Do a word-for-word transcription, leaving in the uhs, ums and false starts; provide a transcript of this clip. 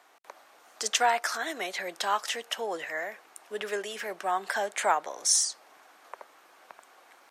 The dry climate, her doctor told her, would relieve her bronchial troubles.